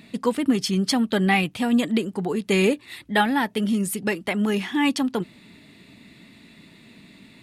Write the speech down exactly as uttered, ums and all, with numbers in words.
covid mười chín trong tuần này theo nhận định của Bộ Y tế, đó là tình hình dịch bệnh tại mười hai trong tổng